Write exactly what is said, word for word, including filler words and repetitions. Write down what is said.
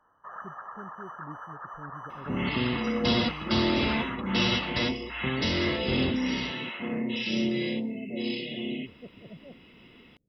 could come to a solution that the parties are otherwise.